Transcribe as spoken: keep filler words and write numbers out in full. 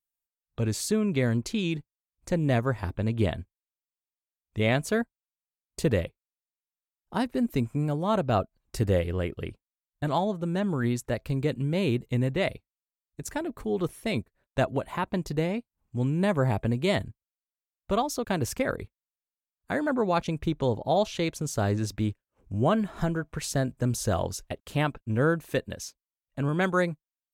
but is soon guaranteed to never happen again? The answer? Today. I've been thinking a lot about today lately, and all of the memories that can get made in a day. It's kind of cool to think that what happened today will never happen again, but also kind of scary. I remember watching people of all shapes and sizes be one hundred percent themselves at Camp Nerd Fitness, and remembering,